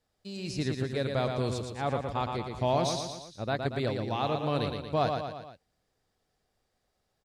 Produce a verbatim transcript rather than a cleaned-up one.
Easy to forget about those out-of-pocket costs. Now, that could be a lot of money, but